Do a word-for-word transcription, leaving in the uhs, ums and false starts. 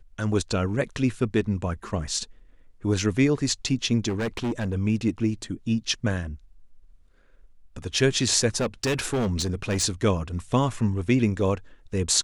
and was directly forbidden by Christ, who has revealed his teaching directly and immediately to each man. But the churches set up dead forms in the place of God, and far from revealing God, they obscure